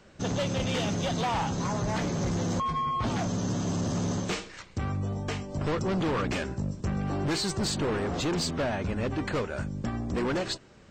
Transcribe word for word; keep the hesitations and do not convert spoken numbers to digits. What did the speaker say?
The thing they need is get lost. Portland, Oregon. This is the story of Jim Spag and Ed Dakota. They were next